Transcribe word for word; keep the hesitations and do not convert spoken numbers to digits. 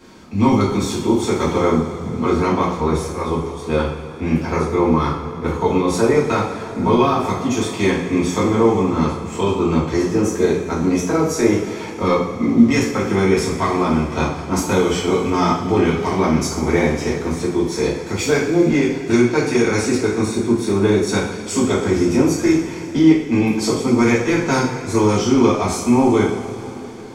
Новая конституция, которая разрабатывалась сразу после разгрома Верховного Совета, была фактически сформирована, создана президентской администрацией без противовеса парламента, настаивающего на более парламентском варианте Конституции. Как считают многие, в результате российская Конституция является суперпрезидентской, и, собственно говоря, это заложило основы